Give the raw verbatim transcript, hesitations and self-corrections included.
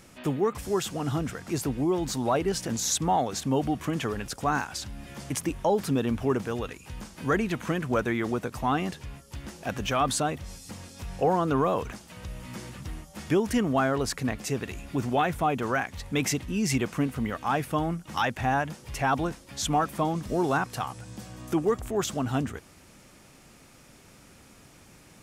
The Workforce one hundred is the world's lightest and smallest mobile printer in its class. It's the ultimate in portability, ready to print whether you're with a client, at the job site, or on the road. Built-in wireless connectivity with Wi-Fi Direct makes it easy to print from your iPhone, iPad, tablet, smartphone, or laptop. The Workforce one hundred